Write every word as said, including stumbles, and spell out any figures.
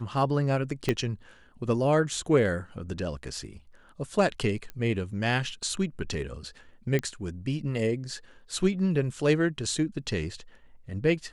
hobbling out of the kitchen with a large square of the delicacy, a flat cake made of mashed sweet potatoes mixed with beaten eggs, sweetened and flavored to suit the taste, and baked